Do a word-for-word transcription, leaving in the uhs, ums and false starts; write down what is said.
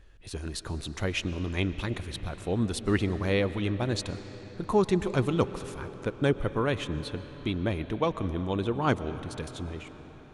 His earnest concentration on the main plank of his platform, the spiriting away of William Bannister, had caused him to overlook the fact that no preparations had been made to welcome him on his arrival at his destination.